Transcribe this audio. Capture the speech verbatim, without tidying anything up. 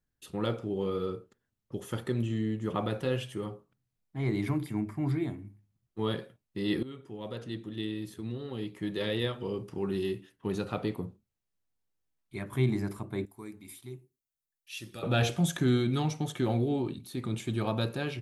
Ils seront là pour, euh, pour faire comme du, du rabattage, tu vois. Ah, il y a des gens qui vont plonger, hein. Ouais. Et eux pour abattre les, les saumons et que derrière euh, pour les, pour les attraper, quoi. Et après, ils les attrapent avec quoi? Avec des filets? Je sais pas. Bah, je pense que, non, je pense que, en gros, tu sais, quand tu fais du rabattage,